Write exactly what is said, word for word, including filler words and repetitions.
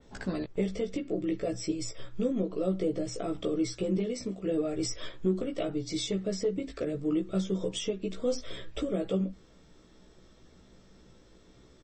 ერთ-ერთი პუბლიკაციის ნუ მოკლავ დედას ავტორის გენდელის მკვლევარის ნუკრიტ აბიძის შეფასებით კრებული პასუხობს შეკითხვას თუ რატომ